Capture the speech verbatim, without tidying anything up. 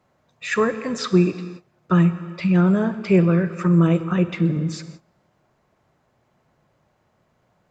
Short and Sweet by Teyana Taylor from my iTunes.